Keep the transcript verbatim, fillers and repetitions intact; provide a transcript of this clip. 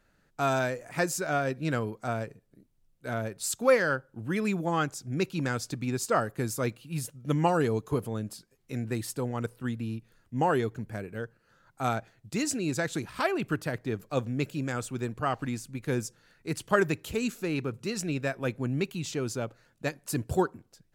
uh, has, uh, you know, uh, uh, Square really wants Mickey Mouse to be the star because, like, he's the Mario equivalent, and they still want a three D Mario competitor. Uh, Disney is actually highly protective of Mickey Mouse within properties because it's part of the kayfabe of Disney that, like, when Mickey shows up, that's important.